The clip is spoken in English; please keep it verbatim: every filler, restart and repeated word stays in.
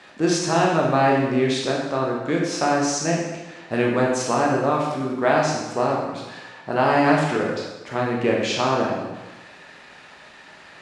This time a mighty deer stepped on a good-sized snake, and it went sliding off through the grass and flowers, and I after it, trying to get a shot at it.